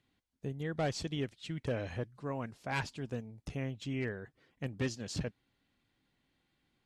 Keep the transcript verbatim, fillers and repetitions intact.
The nearby city of Ceuta had grown faster than Tangier, and business had